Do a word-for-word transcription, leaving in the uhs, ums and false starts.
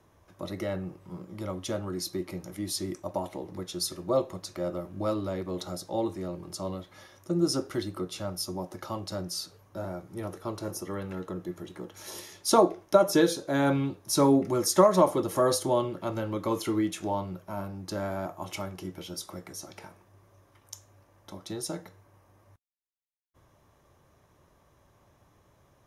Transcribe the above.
But again, you know, generally speaking, if you see a bottle which is sort of well put together, well labelled, has all of the elements on it, then there's a pretty good chance of what the contents, uh, you know, the contents that are in there are going to be pretty good. So that's it. Um, so we'll start off with the first one, and then we'll go through each one, and uh, I'll try and keep it as quick as I can. Talk to you in a sec.